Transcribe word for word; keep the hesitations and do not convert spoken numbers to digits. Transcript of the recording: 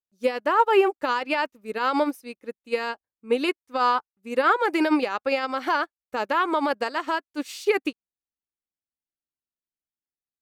यदा वयं कार्यात् विरामं स्वीकृत्य मिलित्वा विरामदिनं यापयामः तदा मम दलः तुष्यति।